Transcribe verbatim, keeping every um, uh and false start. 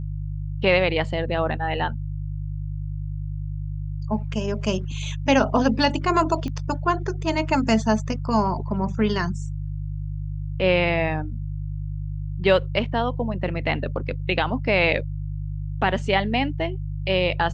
qué debería hacer de ahora en adelante. Ok, ok. Pero o sea, platícame un poquito, ¿tú cuánto tiene que empezaste co- como freelance? Eh, yo he estado como intermitente, porque digamos que parcialmente eh,